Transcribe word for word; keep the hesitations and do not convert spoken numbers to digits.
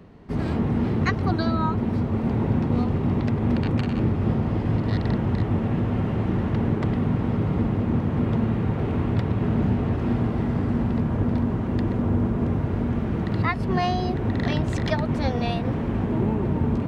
嗯，按错了哦。That's my my skeleton in.